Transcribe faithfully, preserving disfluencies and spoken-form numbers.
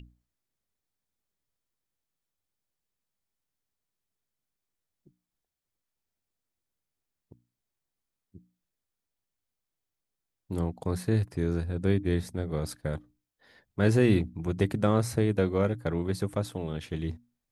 Não, com certeza. É doideira esse negócio, cara. Mas aí, vou ter que dar uma saída agora, cara. Vou ver se eu faço um lanche ali.